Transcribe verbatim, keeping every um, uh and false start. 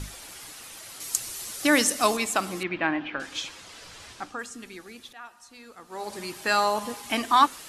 There is always something to be done in church. A person to be reached out to, a role to be filled, and often